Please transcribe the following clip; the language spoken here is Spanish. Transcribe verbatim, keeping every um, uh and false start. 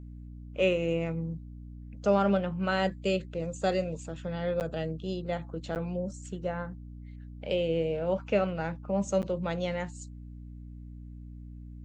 eh, tomarme unos mates, pensar en desayunar algo tranquila, escuchar música. Eh, ¿vos qué onda? ¿Cómo son tus mañanas?